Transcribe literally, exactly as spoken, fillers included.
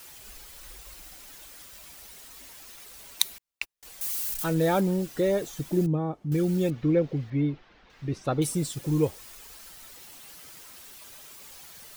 Aneanu ke sukulu ma meumien dolen kuvie be sabe sin sukulu lo.